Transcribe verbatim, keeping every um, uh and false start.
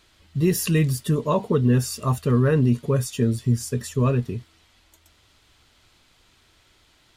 This leads to awkwardness after Randy questions his sexuality.